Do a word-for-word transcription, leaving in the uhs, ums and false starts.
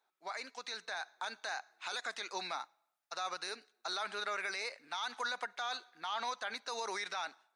வ இன் குதில்த அந்த ஹலகத்தில் உம்மா, அதாவது அல்லாஹ்வின் தூதர் அவர்களே, நான் கொல்லப்பட்டால் நானோ தனித்த ஓர் உயிர்தான்,